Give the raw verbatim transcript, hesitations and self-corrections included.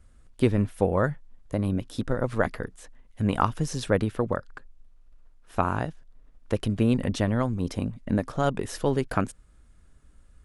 Given four, they name a keeper of records, and the office is ready for work. five. They convene a general meeting, and the club is fully constituted.